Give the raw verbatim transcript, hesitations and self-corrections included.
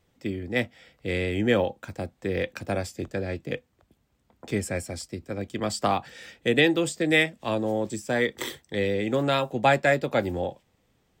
っていうね、えー、夢を語って語らせていただいて掲載させていただきました。えー、連動してね、あの実際、えー、いろんなこう媒体とかにも